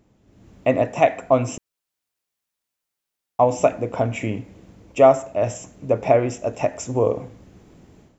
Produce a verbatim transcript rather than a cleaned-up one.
an attack on outside the country, just as the Paris attacks were.